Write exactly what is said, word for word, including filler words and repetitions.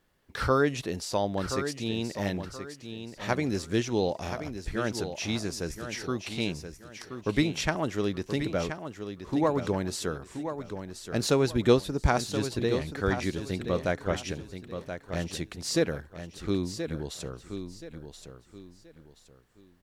encouraged in Psalm one sixteen and having this visual uh, appearance of Jesus as the true King, we're being challenged really to think about who are we going to serve. And so as we go through the passages today, I encourage you to think about that question and to consider who you will serve.